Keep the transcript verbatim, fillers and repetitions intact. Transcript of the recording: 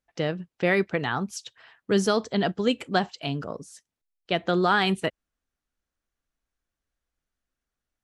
very pronounced, result in oblique left angles. Yet the lines that